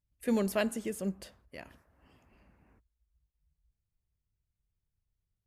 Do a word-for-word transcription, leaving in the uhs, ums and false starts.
fünfundzwanzig ist und ja.